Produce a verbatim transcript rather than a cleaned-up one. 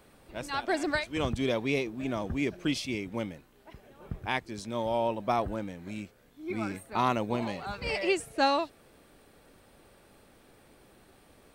That's not, not Prison Break. We don't do that. We we you know we appreciate women. Actors know all about women. We you we so honor women. He's so.